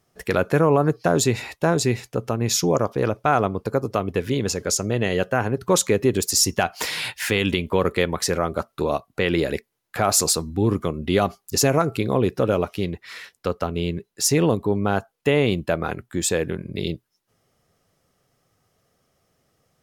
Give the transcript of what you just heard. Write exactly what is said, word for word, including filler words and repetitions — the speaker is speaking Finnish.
hetkellä. Terolla on nyt täysi, täysi tota niin, suora vielä päällä, mutta katsotaan, miten viime sekassa menee. Ja tämähän nyt koskee tietysti sitä Feldin korkeimmaksi rankattua peliä, eli Castles of Burgundia. Ja se ranking oli todellakin, tota niin, silloin kun mä tein tämän kyselyn, niin